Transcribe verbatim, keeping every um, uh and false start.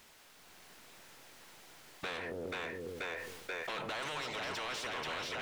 네, 네, 네, 네. 어, 날먹인 걸 인정하시는 거죠?